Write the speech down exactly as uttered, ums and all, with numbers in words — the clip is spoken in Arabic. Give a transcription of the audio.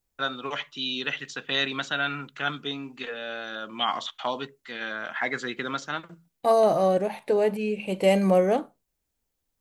مثلا روحتي رحله سفاري مثلا كامبينج آه، مع اصحابك آه، حاجه زي كده مثلا؟ اه اه، رحت وادي حيتان مرة.